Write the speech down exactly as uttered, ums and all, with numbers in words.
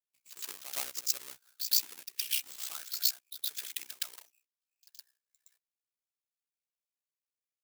For five, et cetera, receive an additional five percent, so, so fifteen total.